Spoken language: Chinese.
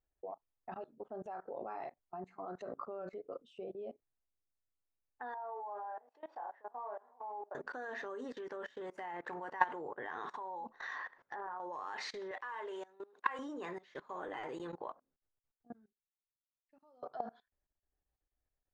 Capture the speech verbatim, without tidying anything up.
国，然后一部分在国外完成了整个这个学业。呃，我其实小时候，然后本科的时候一直都是在中国大陆，然后，呃，我是二零二一年的时候来的英国。嗯，之后呃，